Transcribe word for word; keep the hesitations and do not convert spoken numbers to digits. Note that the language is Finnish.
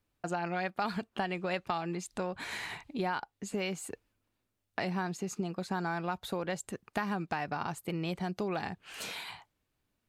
tasa-arvo epä, tai niin kuin epäonnistuu. Ja siis ihan siis niin kuin sanoin lapsuudesta tähän päivään asti niitähän tulee.